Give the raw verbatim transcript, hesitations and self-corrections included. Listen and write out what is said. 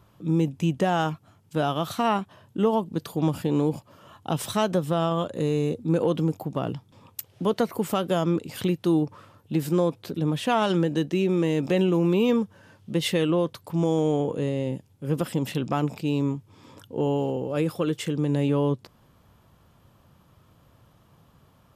המדידה והערכה, לא רק בתחום החינוך, הפכה דבר אה, מאוד מקובל. באותה תקופה גם החליטו לבנות, למשל, מדדים אה, בינלאומיים בשאלות כמו אה, רווחים של בנקים, או היכולת של מניות.